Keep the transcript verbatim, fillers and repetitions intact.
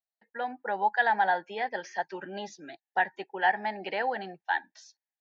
El plom provoca la malaltia del saturnisme, particularment greu en infants.